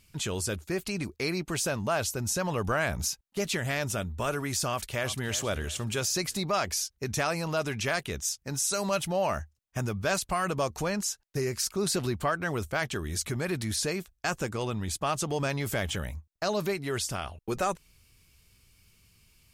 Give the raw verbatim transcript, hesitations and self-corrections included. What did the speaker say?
at fifty to eighty percent less than similar brands. Get your hands on buttery soft cashmere sweaters from just sixty bucks, Italian leather jackets, and so much more. And the best part about Quince, they exclusively partner with factories committed to safe, ethical, and responsible manufacturing. Elevate your style without